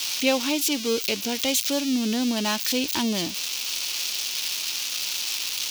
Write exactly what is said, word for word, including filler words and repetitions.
बेवहाय जेबो एडभार्टाइजफोर नुनो मोनाखै आङो।